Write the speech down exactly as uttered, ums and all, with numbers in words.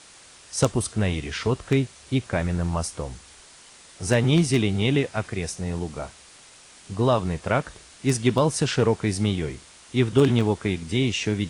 с опускной решеткой и каменным мостом. За ней зеленели окрестные луга. Главный тракт изгибался широкой змеей, и вдоль него кое-где еще виднелись